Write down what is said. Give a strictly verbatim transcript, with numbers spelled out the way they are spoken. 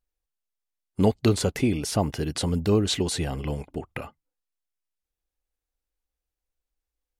Något dunsar till samtidigt som en dörr slås igen långt borta.